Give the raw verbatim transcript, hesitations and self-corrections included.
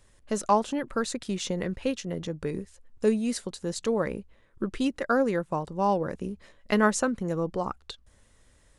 His alternate persecution and patronage of Booth, though useful to the story, repeat the earlier fault of Allworthy, and are something of a blot.